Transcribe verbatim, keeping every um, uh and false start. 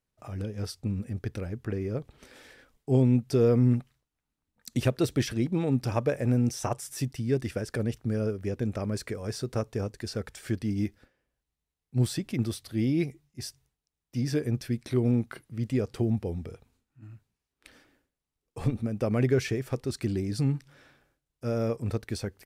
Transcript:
allerersten M P drei Player. Und ähm, ich habe das beschrieben und habe einen Satz zitiert. Ich weiß gar nicht mehr, wer den damals geäußert hat. Der hat gesagt, für die Musikindustrie ist diese Entwicklung wie die Atombombe. Mhm. Und mein damaliger Chef hat das gelesen äh, und hat gesagt,